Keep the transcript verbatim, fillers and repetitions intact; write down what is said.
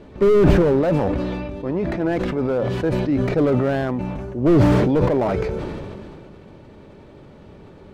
spiritual level, when you connect with a fifty kilogram wolf look-alike,